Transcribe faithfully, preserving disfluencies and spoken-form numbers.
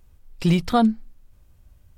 Glitren